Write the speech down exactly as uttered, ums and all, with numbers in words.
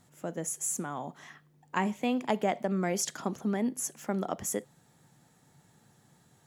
for this smell. I think I get the most compliments from the opposite.